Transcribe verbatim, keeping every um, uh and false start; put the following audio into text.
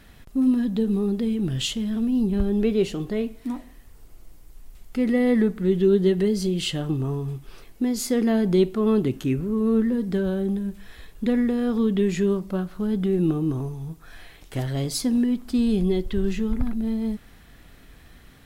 Vous me demandez, ma chère mignonne, Mélie Chanteil? Non. Quel est le plus doux des baisers charmants? Mais cela dépend de qui vous le donne, de l'heure ou du jour, parfois du moment. Caresse mutine est toujours la même.